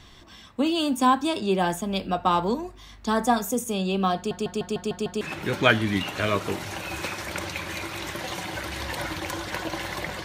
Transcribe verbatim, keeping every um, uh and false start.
ဝင်းရင်ကြားပြက်ရည်တာစနစ်မပါဘူးဒါကြောင့်စစ်စင်ရေးမှာတီတီတီတီတီတီရုပ်လာကြီးဒါတော့